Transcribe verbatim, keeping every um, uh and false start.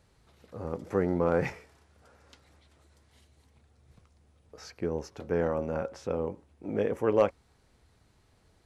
uh, bring my skills to bear on that. So if we're lucky,